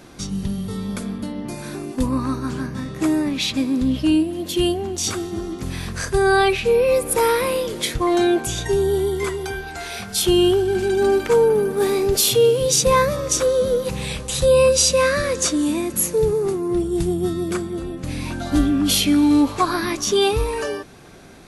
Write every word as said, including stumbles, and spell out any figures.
我歌声与君情，何日再重听？君不问去向几，天下皆足矣。英雄花间